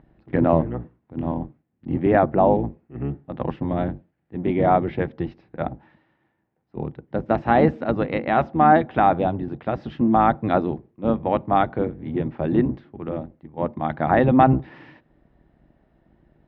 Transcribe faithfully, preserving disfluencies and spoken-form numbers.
Genau, ne? Genau. Nivea Blau mhm. hat auch schon mal den B G A beschäftigt, ja. So, das, das heißt also erstmal, klar, wir haben diese klassischen Marken, also ne, Wortmarke wie hier im Fall Lindt oder die Wortmarke Heilemann.